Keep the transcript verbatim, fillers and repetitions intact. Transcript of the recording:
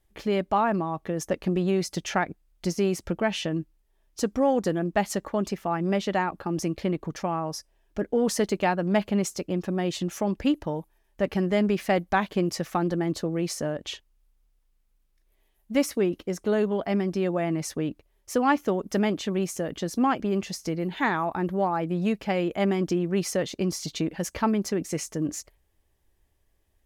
clear biomarkers that can be used to track disease progression, to broaden and better quantify measured outcomes in clinical trials, but also to gather mechanistic information from people that can then be fed back into fundamental research. This week is Global M N D Awareness Week, so I thought dementia researchers might be interested in how and why the U K M N D Research Institute has come into existence